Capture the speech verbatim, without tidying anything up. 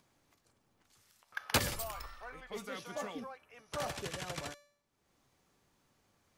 Friendly patrol. Fucking hell, man.